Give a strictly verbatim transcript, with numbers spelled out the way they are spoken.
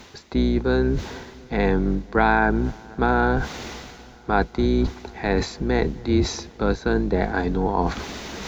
Steven and Braema Mathi has met this person that I know of.